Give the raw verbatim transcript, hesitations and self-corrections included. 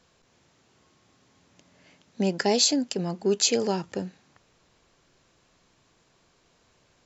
мегащенки могучие лапы